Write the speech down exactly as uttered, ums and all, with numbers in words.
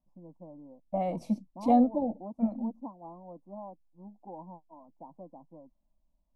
这个策略。对，其实全部我我抢完我之后，如果哈假设假设